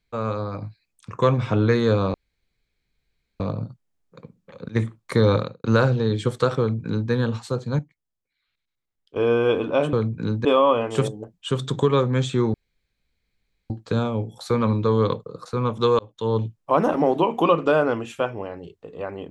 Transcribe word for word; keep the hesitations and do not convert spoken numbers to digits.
آه، الكرة المحلية ليك. آه، الأهلي، شفت آخر الدنيا اللي حصلت هناك؟ آه شفت الاهلي. الد- اه شفت يعني شفت كولر ماشي وبتاع، وخسرنا من دوري خسرنا في دوري أبطال. هو انا موضوع كولر ده انا مش فاهمه يعني يعني